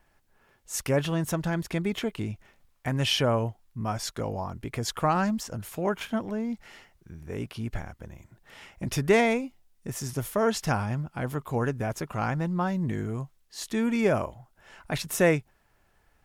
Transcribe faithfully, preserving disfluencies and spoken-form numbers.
Scheduling sometimes can be tricky, and the show must go on because crimes, unfortunately, they keep happening. And today, this is the first time I've recorded That's a Crime in my new studio. I should say,